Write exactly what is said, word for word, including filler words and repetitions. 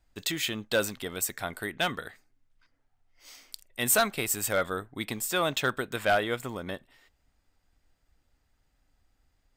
the tuition doesn't give us a concrete number. In some cases, however, we can still interpret the value of the limit